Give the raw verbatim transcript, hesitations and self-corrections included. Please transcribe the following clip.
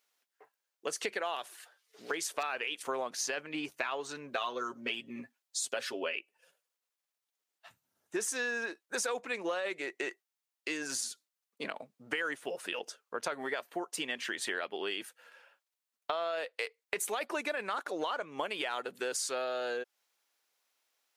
let's kick it off. Race five, eight furlong, seventy thousand dollars maiden special weight. This is this opening leg it, it is, you know, very full field. We're talking, we got fourteen entries here, I believe. Uh, it, it's likely going to knock a lot of money out of this, uh,